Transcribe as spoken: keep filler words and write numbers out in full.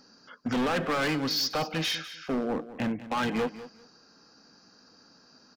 The library was established for and by the